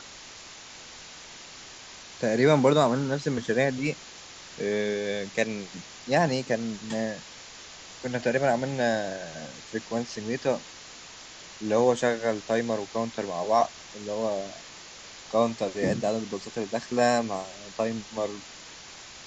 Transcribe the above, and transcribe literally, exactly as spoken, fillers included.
تقريبا برضو عملنا نفس المشاريع دي. آه، كان يعني كان آه، كنا تقريبا عملنا فريكوانسي ميتا، اللي هو شغل تايمر وكاونتر مع بعض، اللي هو كاونتر يعد عدد الباصات اللي داخلة مع تايمر